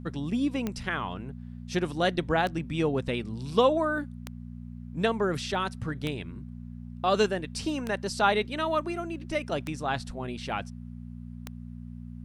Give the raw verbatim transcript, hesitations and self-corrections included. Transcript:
leaving town should have led to Bradley Beal with a lower number of shots per game, other than a team that decided, you know what, we don't need to take like these last twenty shots.